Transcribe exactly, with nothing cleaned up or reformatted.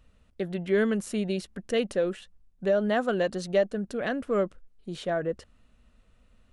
"If the Germans see these potatoes, they'll never let us get them to Antwerp," he shouted.